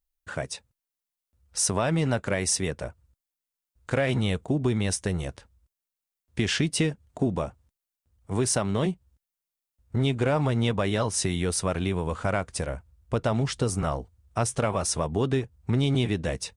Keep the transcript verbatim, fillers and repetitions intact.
Хать. С вами на край света. Крайние Кубы места нет. Пишите, Куба. Вы со мной? Ни грамма не боялся ее сварливого характера, потому что знал, острова свободы мне не видать.